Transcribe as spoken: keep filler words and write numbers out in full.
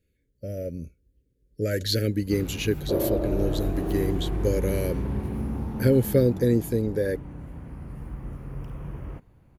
um, like zombie games and shit, because I fucking love zombie games. But um, I haven't found anything that